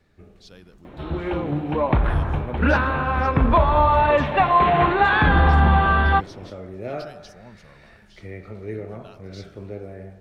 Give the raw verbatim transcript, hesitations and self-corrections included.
say that we will rock. Blind boys don't lie. Responsabilidad, que como digo, ¿no? El responder de